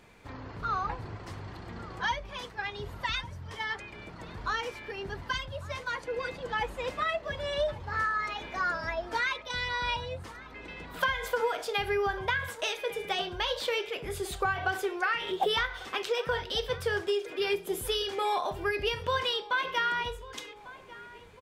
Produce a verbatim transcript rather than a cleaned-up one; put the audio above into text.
Oh, okay, Granny. Thanks for the ice cream, but thank you so much for watching, guys. Say bye, Bunny. Bye, guys. Bye, guys. Thanks for watching, everyone. That's it for today. Make sure you click the subscribe button right here and click on either two of these videos to see more of Ruby and Bonnie. Bye, guys.